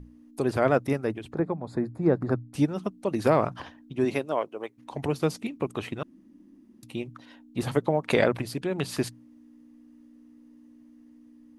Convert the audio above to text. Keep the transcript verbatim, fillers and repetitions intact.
actualizaba la tienda y yo esperé como seis días y esa tienda no se actualizaba. Y yo dije, no, yo me compro esta skin porque si no, skin. Y esa fue como que al principio de mis